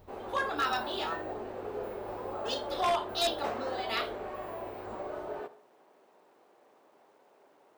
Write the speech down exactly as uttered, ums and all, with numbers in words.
พูดมาแบบนี้เหรอนี่โทรเองกับมือเลยนะ